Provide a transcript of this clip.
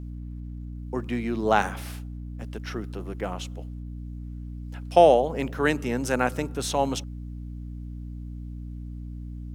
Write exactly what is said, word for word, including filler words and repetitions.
Or do you laugh at the truth of the gospel? Paul in Corinthians, and I think the psalmist